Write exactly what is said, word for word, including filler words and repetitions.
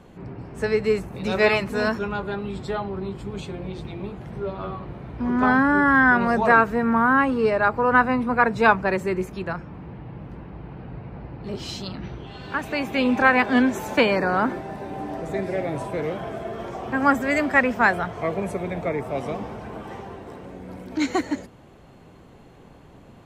Să vedeți diferență. Că nu aveam nici geamuri, nici ușă, nici nimic. Mamă, dar avem aer. Acolo nu avem nici măcar geam care să se deschidă. Leșin. Asta este intrarea în sferă. Asta e intrarea în sferă. Acum să vedem care e faza. Acum să vedem care e faza.